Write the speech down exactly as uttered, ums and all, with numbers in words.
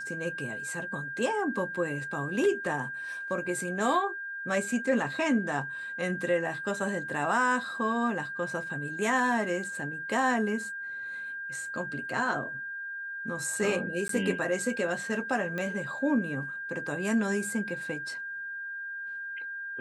tiene que avisar con tiempo, pues, Paulita, porque si no, no hay sitio en la agenda, entre las cosas del trabajo, las cosas familiares, amicales, es complicado. No sé, Ay, me dice que sí. parece que va a ser para el mes de junio, pero todavía no dicen qué fecha.